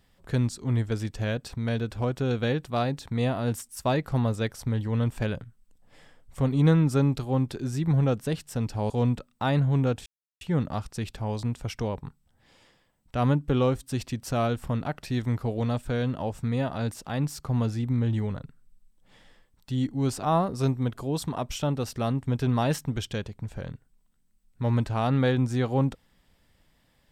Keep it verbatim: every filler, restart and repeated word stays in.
Hopkins Universität meldet heute weltweit mehr als zwei Komma sechs Millionen Fälle. Von ihnen sind rund siebenhundertsechzehntausend, rund hundertvierundachtzigtausend verstorben. Damit beläuft sich die Zahl von aktiven Corona-Fällen auf mehr als eins Komma sieben Millionen. Die U S A sind mit großem Abstand das Land mit den meisten bestätigten Fällen. Momentan melden sie rund